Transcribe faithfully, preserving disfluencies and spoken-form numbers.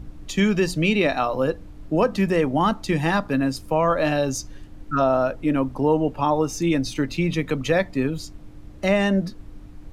to this media outlet, what do they want to happen as far as, uh, you know, global policy and strategic objectives? And